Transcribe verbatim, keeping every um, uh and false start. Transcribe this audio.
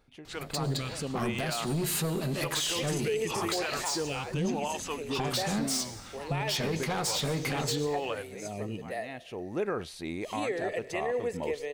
It's going to talk about some of the best uh, refill and exchange vacancies still out there. We'll also get Cherrycast, Cherrycast, and uh, financial literacy aren't at the top of most.